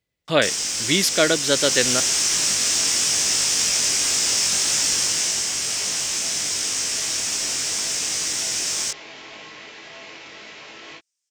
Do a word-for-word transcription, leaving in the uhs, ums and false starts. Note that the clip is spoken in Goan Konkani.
हय, वीज काडप जाता तेन्ना